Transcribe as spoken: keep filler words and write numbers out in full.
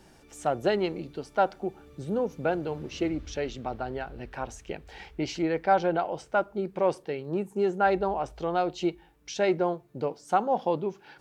Wsadzeniem ich do statku znów będą musieli przejść badania lekarskie. Jeśli lekarze na ostatniej prostej nic nie znajdą, astronauci przejdą do samochodów,